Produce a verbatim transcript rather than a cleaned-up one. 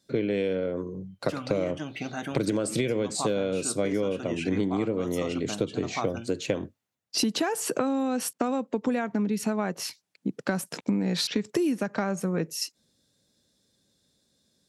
или как-то продемонстрировать свое там доминирование или что-то еще? Зачем? Сейчас э, стало популярным рисовать какие-то кастомные шрифты и заказывать